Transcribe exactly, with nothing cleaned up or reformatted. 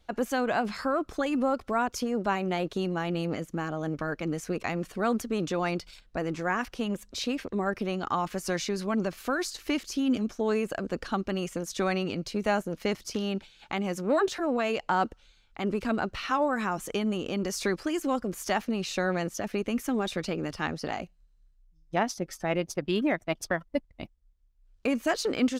Episode of Her Playbook brought to you by Nike. My name is Madeline Burke, and this week I'm thrilled to be joined by the DraftKings Chief Marketing Officer. She was one of the first fifteen employees of the company since joining in two thousand fifteen and has worked her way up and become a powerhouse in the industry. Please welcome Stephanie Sherman. Stephanie, thanks so much for taking the time today. Yes, excited to be here. Thanks for having me. It's such an interesting